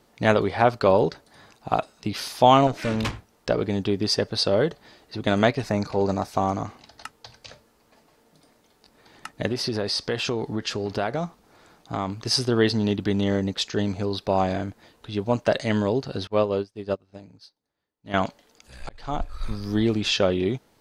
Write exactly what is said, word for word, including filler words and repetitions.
Now that we have gold, uh, the final thing that we're going to do this episode is we're going to make a thing called an Athana. Now this is a special ritual dagger. Um, this is the reason you need to be near an extreme hills biome, because you want that emerald as well as these other things. Now, I can't really show you